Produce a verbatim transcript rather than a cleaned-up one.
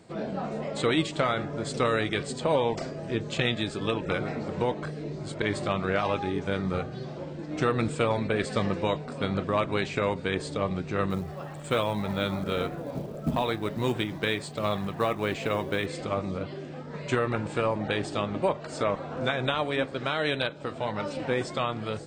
So each time the story gets told, it changes a little bit. The book is based on reality, then the German film based on the book, then the Broadway show based on the German film, and then the Hollywood movie based on the Broadway show based on the German film based on the book. So now we have the marionette performance based on the